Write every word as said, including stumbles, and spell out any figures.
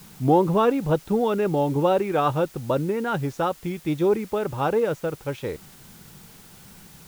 મોંઘવારી ભથ્થું અને મોંઘવારી રાહત બંનેના હિસાબથી તિજોરી પર ભારે અસર થશે.